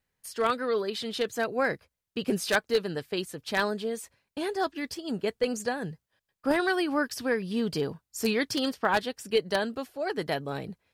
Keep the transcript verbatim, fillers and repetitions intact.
Stronger relationships at work, be constructive in the face of challenges, and help your team get things done. Grammarly works where you do, so your team's projects get done before the deadline.